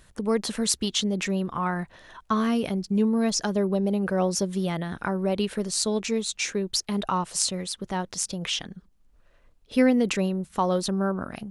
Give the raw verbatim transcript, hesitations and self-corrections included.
The words of her speech in the dream are, "I and numerous other women and girls of Vienna are ready for the soldiers, troops, and officers without distinction." Here in the dream follows a murmuring.